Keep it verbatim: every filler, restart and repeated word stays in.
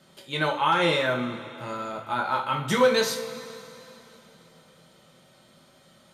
You know, I am, uh, I, I- I'm doing this